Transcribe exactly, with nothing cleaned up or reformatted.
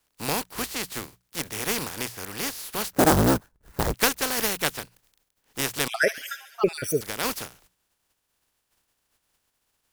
म खुसी छु कि धेरै मानिसहरूले स्वस्थ रहन साइकल चलाइरहेका छन्। यसले मलाई महसुस गराउँछ।